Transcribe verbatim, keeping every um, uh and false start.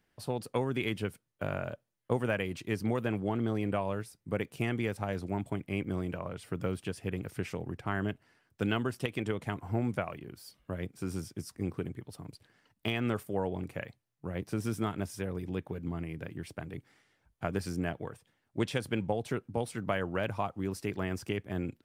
households over the age of uh, over that age is more than one million dollars, but it can be as high as one point eight million dollars for those just hitting official retirement. The numbers take into account home values, right? So this is it's including people's homes and their four oh one K, right? So this is not necessarily liquid money that you're spending. Uh, this is net worth, which has been bolstered, bolstered by a red-hot real estate landscape and